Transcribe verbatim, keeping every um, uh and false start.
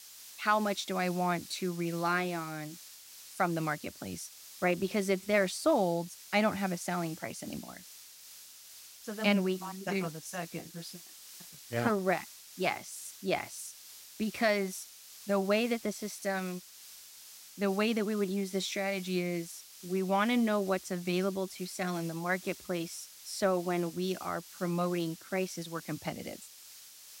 how much do I want to rely on from the marketplace, right? Because if they're sold, I don't have a selling price anymore. So then and we do the second percent. Yeah. Correct. Yes. Yes. Because the way that the system, the way that we would use this strategy is we want to know what's available to sell in the marketplace. So when we are promoting prices, we're competitive.